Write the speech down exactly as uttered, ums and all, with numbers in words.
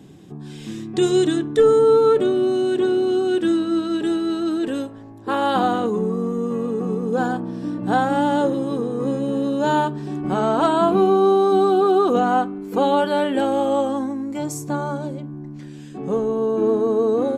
Do do do do do do do do. Ah ooh ah ah ooh ah ah ooh ah. For the longest time. Oh.